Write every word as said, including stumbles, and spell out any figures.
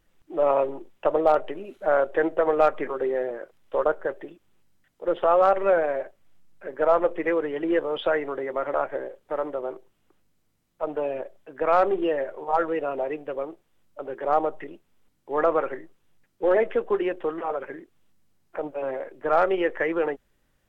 நான் தமிழ்நாட்டில் தென் தமிழ்நாட்டினுடைய தொடக்கத்தில் ஒரு சாதாரண கிராமத்திலே ஒரு எளிய விவசாயியினுடைய மகனாக பிறந்தவன். அந்த கிராமிய வாழ்வை நான் அறிந்தவன். அந்த கிராமத்தில் உழவர்கள், உழைக்கக்கூடிய தொழிலாளர்கள், அந்த கிராமிய கைவினை